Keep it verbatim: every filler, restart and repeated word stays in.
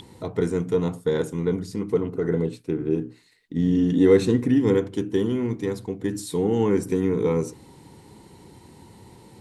apresentando a festa, não lembro se não foi num programa de T V. E, e eu achei incrível, né? Porque tem, o- tem as competições, tem as,